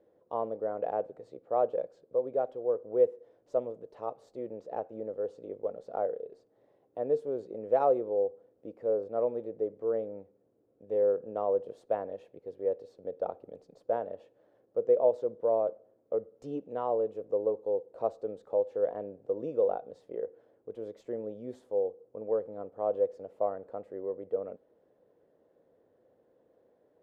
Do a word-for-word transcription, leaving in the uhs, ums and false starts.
on-the-ground advocacy projects, but we got to work with some of the top students at the University of Buenos Aires. And this was invaluable because not only did they bring their knowledge of Spanish, because we had to submit documents in Spanish, but they also brought a deep knowledge of the local customs, culture, and the legal atmosphere, which was extremely useful when working on projects in a foreign country where we don't understand.